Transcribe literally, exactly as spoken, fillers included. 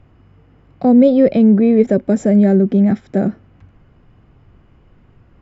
or make you angry with the person you are looking after